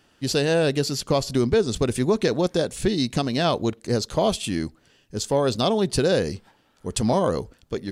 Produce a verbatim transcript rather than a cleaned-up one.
You say, eh, I guess it's the cost of doing business. But if you look at what that fee coming out would has cost you as far as not only today or tomorrow, but your